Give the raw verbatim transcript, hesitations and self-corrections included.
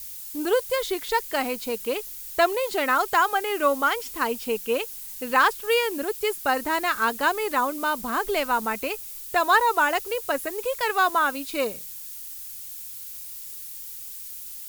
નૃત્ય શિક્ષક કહે છે કે, તમને જણાવતાં મને રોમાંચ થાય છે કે રાષ્ટ્રીય નૃત્ય સ્પર્ધાના આગામી રાઉન્ડમાં ભાગ લેવા માટે તમારા બાળકની પસંદગી કરવામાં આવી છે.